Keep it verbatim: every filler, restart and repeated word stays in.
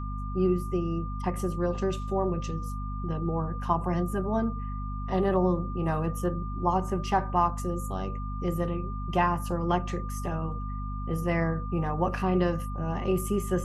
use the Texas Realtors form, which is the more comprehensive one. And it'll, you know, it's a lots of check boxes like, is it a gas or electric stove? Is there, you know, what kind of uh, A C system